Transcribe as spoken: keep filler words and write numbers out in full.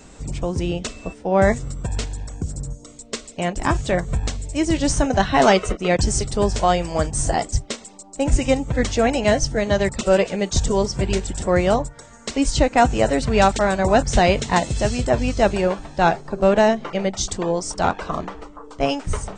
Control Z, before and after. These are just some of the highlights of the Artistic Tools Volume one set. Thanks again for joining us for another Kubota Image Tools video tutorial. Please check out the others we offer on our website at w w w dot kubota image tools dot com. Thanks!